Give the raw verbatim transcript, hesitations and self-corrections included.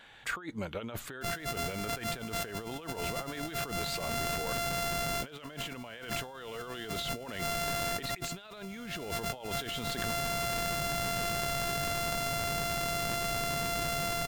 treatment, enough fair treatment, then that they tend to favor the liberals. I mean, we've heard this song before. And as I mentioned in my editorial earlier this morning, it's, it's not unusual for politicians to